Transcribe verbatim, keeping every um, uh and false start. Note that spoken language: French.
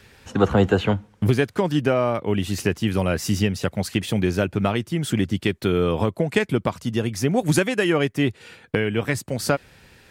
C'est votre invitation. Vous êtes candidat aux législatives dans la sixième circonscription des Alpes-Maritimes sous l'étiquette Reconquête, le parti d'Éric Zemmour. Vous avez d'ailleurs été euh, le responsable